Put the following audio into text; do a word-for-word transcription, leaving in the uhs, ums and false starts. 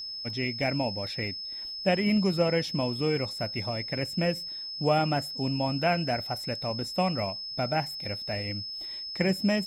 گرما باشید. در این گزارش موضوع رخصتی های کریسمس و مسئول ماندن در فصل تابستان را به بحث گرفته ایم. کریسمس